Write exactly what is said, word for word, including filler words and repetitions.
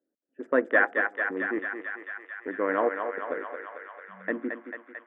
just like gas, gas, gas, gas, gas, gas, they're going all over the place. And